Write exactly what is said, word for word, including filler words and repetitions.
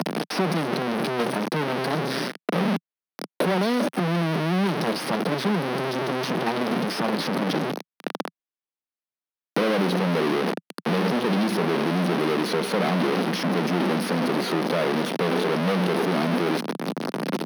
soprattutto attenta, qual è una testa, quali sono i vantaggi principali di testare il suo progetto? Provo a rispondere io. Dal punto di vista dell'utilizzo delle risorse radio, il cinque G consente di sfruttare uno spettro molto più ampio rispetto